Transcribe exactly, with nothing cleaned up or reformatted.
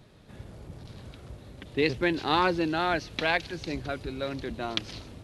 They spend hours and hours practicing how to learn to dance.